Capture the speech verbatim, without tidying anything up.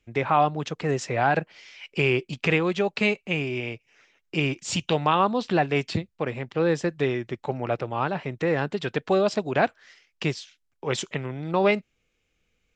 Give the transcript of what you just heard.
dejaba mucho que desear. Eh, y creo yo que eh, eh, si tomábamos la leche, por ejemplo, de, ese, de, de como la tomaba la gente de antes, yo te puedo asegurar que es, o es en un noventa